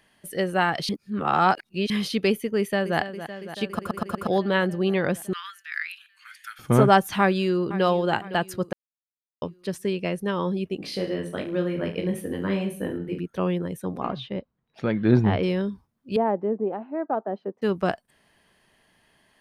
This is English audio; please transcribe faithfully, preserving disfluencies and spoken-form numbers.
is that she she basically says that she c c c old man's wiener a snozzberry. So Fuck. that's how you know that that's what the just so you guys know, you think shit is, like, really, like, innocent and nice, and they be throwing, like, some wild shit It's like Disney. at you. Yeah, Disney. I hear about that shit too, but